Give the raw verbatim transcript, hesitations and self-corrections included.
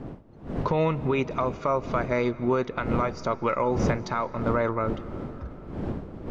Corn, wheat, alfalfa, hay, wood and livestock were all sent out on the railroad.